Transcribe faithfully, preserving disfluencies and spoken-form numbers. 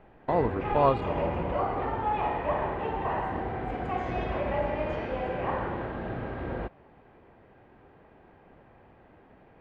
Oliver paused.